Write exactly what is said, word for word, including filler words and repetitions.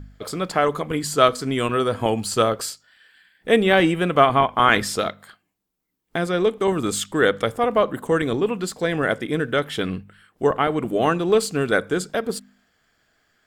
and the title company sucks, and the owner of the home sucks, and yeah, even about how I suck. As I looked over the script, I thought about recording a little disclaimer at the introduction where I would warn the listener that this episode